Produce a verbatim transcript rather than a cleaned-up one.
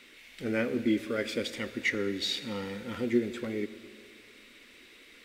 And that would be for excess temperatures, uh, one hundred twenty